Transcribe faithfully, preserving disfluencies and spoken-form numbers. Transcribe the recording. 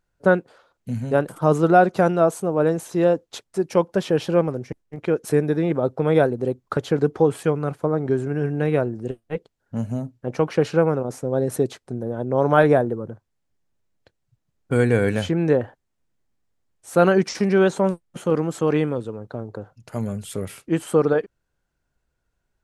Zaten Hı hı. yani hazırlarken de aslında Valencia çıktı, çok da şaşıramadım. Çünkü senin dediğin gibi aklıma geldi direkt. Kaçırdığı pozisyonlar falan gözümün önüne geldi direkt. Hı hı. Yani çok şaşıramadım aslında Valencia çıktığında. Yani normal geldi bana. Öyle öyle. Şimdi sana üçüncü ve son sorumu sorayım o zaman kanka. Tamam, sor. Üç soruda